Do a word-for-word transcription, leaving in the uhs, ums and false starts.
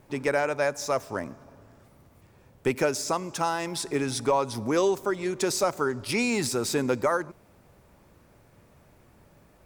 to get out of that suffering. Because sometimes it is God's will for you to suffer. Jesus in the garden